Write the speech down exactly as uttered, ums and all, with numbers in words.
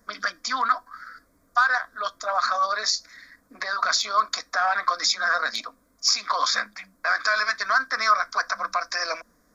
mil veintiuno para los trabajadores de educación que estaban en condiciones de retiro. Cinco docentes. Lamentablemente no han tenido respuesta por parte de la